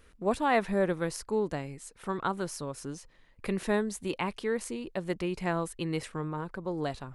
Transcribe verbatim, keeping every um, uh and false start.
What I have heard of her school days from other sources confirms the accuracy of the details in this remarkable letter.